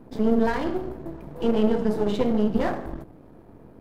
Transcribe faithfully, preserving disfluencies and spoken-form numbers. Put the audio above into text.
streamline in any of the social media.